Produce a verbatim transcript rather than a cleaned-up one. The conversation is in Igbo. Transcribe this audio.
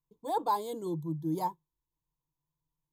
wee banye n'obodo ya.